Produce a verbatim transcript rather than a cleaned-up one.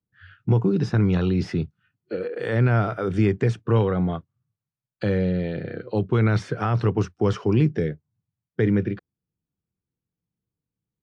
Μου ακούγεται σαν μια λύση ένα διετές πρόγραμμα ε, όπου ένας άνθρωπος που ασχολείται περιμετρικά